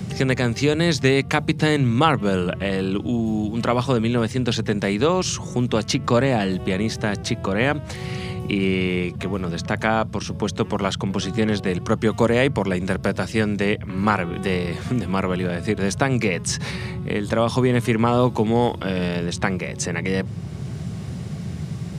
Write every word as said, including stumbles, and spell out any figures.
de canciones de Captain Marvel, el, uh, un trabajo de mil novecientos setenta y dos junto a Chick Corea, el pianista Chick Corea, y que bueno, destaca por supuesto por las composiciones del propio Corea y por la interpretación de Marvel, de, de Marvel iba a decir, de Stan Getz. El trabajo viene firmado como eh, de Stan Getz en aquella